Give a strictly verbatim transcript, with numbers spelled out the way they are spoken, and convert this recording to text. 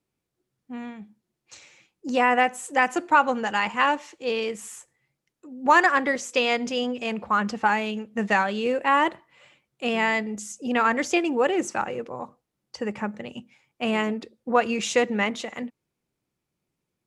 Mm. Yeah, that's that's a problem that I have is one understanding and quantifying the value add and, you know, understanding what is valuable to the company and what you should mention.